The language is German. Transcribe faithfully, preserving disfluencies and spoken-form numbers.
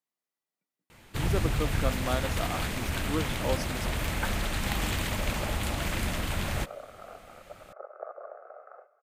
Dieser Begriff kann meines Erachtens durchaus missbraucht werden.